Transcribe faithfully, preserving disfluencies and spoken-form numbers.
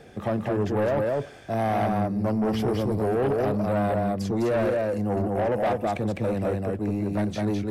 counter as well. Um, none more so than the goal, and um, so yeah, you know, all of that was kind of playing out, but we eventually